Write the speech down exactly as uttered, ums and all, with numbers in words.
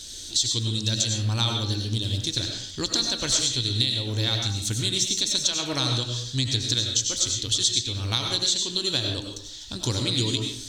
Secondo un'indagine del Malauro del duemilaventitré, l'ottanta per cento dei neolaureati in infermieristica sta già lavorando, mentre il tredici per cento si è iscritto a una laurea di secondo livello. Ancora migliori